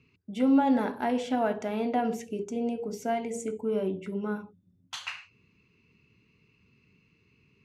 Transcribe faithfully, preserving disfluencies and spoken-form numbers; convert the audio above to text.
Juma na Aisha wataenda msikitini kusali siku ya Ijumaa.